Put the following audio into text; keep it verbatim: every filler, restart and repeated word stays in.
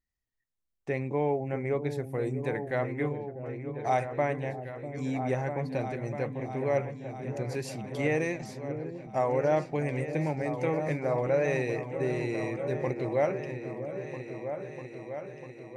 Tengo un amigo que se fue de intercambio a España y viaja constantemente a Portugal. Entonces, si quieres, ahora, pues en este momento, en la hora de, de, de Portugal,